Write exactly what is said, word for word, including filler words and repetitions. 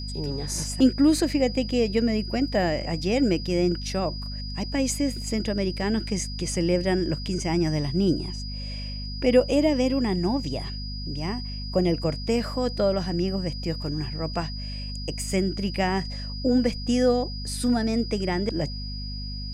y niñas. Incluso fíjate que yo me di cuenta, ayer me quedé en shock. Hay países centroamericanos que, que celebran los quince años de las niñas, pero era ver una novia, ¿ya? Con el cortejo, todos los amigos vestidos con unas ropas excéntricas, un vestido sumamente grande. La